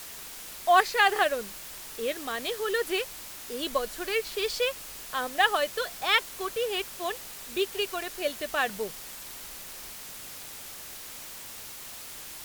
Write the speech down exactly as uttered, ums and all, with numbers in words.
অসাধারণ! এর মানে হল যে এই বছরের শেষে আমরা হয়তো এক কোটি হেডফোন বিক্রি করে ফেলতে পারব!